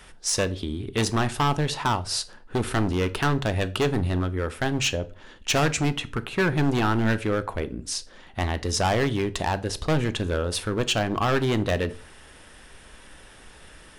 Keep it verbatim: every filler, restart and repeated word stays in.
said he, is my father's house, who from the account I have given him of your friendship, charged me to procure him the honour of your acquaintance, and I desire you to add this pleasure to those for which I am already indebted.